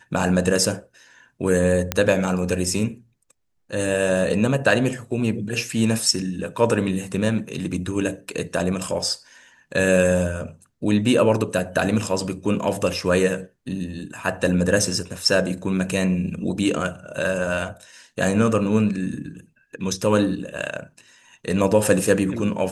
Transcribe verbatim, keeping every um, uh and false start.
مع المدرسة وتتابع مع المدرسين. آه، انما التعليم الحكومي مبيبقاش فيه نفس القدر من الاهتمام اللي بيديهولك التعليم الخاص. آه، والبيئة برضو بتاعت التعليم الخاص بتكون افضل شوية، ال- حتى المدرسة ذات نفسها بيكون مكان وبيئة، آه، يعني نقدر نقول مستوى ال- آه، النظافة اللي فيها بيكون